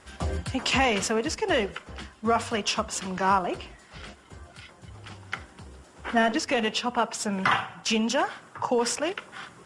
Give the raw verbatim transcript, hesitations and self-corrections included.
Okay, so we're just going to roughly chop some garlic. Now I'm just going to chop up some ginger coarsely.